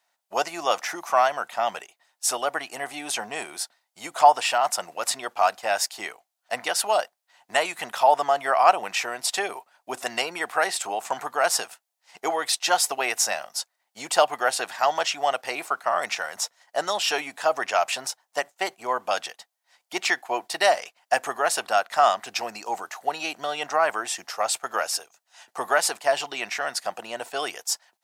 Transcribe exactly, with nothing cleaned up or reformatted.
Whether you love true crime or comedy, celebrity interviews or news, you call the shots on what's in your podcast queue. And guess what? Now you can call them on your auto insurance too with the Name Your Price tool from Progressive. It works just the way it sounds. You tell Progressive how much you want to pay for car insurance, and they'll show you coverage options that fit your budget. Get your quote today at Progressive dot com to join the over twenty-eight million drivers who trust Progressive. Progressive Casualty Insurance Company and Affiliates.